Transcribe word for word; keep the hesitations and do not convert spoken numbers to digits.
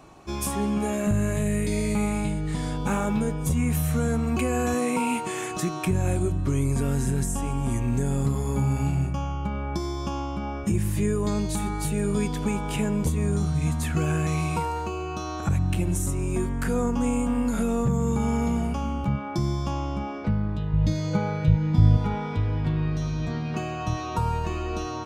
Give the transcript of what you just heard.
Tonight, I'm a different guy, the guy who brings us the thing you know. If you want to do it, we can do it right. I can see you coming home.